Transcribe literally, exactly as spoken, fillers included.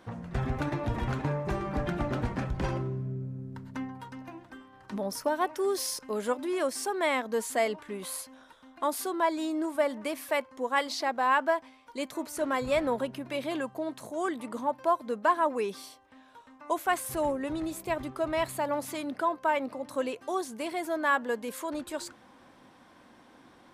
Bonsoir à tous. Aujourd'hui au sommaire de Sahel plus. En Somalie, nouvelle défaite pour Al-Shabaab. Les troupes somaliennes ont récupéré le contrôle du grand port de Baraoué. Au Faso, le ministère du Commerce a lancé une campagne contre les hausses déraisonnables des fournitures